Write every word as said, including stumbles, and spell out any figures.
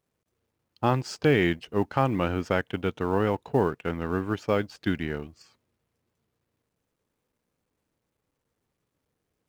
On stage, Okonma has acted at the Royal Court and the Riverside Studios.